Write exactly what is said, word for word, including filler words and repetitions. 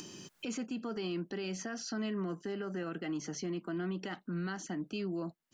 Ese tipo de empresas son el modelo de organización económica más antiguo.